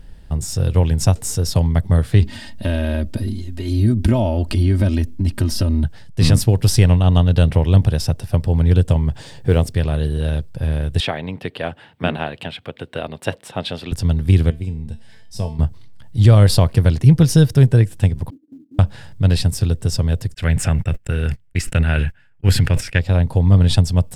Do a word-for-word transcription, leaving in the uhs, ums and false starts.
Hans rollinsats som McMurphy eh, är ju bra och är ju väldigt Nicholson. Det känns mm. svårt att se någon annan i den rollen på det sättet, för han påminner ju lite om hur han spelar i eh, The Shining tycker jag, men här kanske på ett lite annat sätt. Han känns lite som en virvelvind som gör saker väldigt impulsivt och inte riktigt tänker på, men det känns ju lite som, jag tyckte det var intressant att eh, visst den här osympatiska karaktären kommer, men det känns som att